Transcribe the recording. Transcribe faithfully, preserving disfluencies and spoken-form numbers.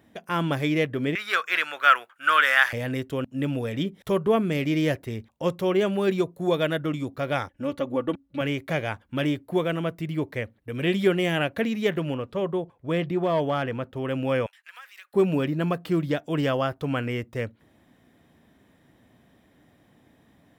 amaheire ndũmĩrĩri ĩyo ĩrĩ mũgarũ na ũrĩa yaheanĩtwo nĩ Mweri, tondũ amerire atĩ o ta ũrĩa mweri ũkuaga na ndũriũkaga, no taguo andũ marĩkaga marĩkuaga na matiriũke. Ndũmĩrĩri ĩyo nĩ yarakaririe andũ mũno tondũ wendi wao warĩ matũũre muoyo. Nĩmathire kwĩ Mweri na makĩũria ũrĩa watũmanĩte